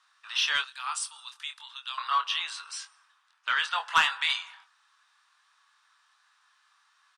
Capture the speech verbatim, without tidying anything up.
to share the gospel with people who don't know Jesus. There is no plan B.